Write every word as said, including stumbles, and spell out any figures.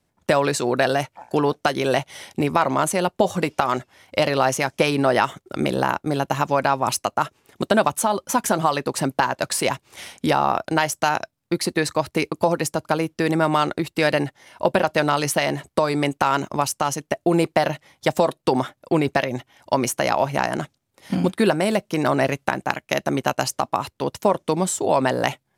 teollisuudelle, kuluttajille, niin varmaan siellä pohditaan erilaisia keinoja, millä, millä tähän voidaan vastata. Mutta ne ovat Saksan hallituksen päätöksiä ja näistä yksityiskohdista, jotka liittyy nimenomaan yhtiöiden operationaaliseen toimintaan, vastaa sitten Uniper ja Fortum Uniperin omistajaohjaajana. Hmm. Mutta kyllä meillekin on erittäin tärkeää, mitä tässä tapahtuu. Fortum on Suomelle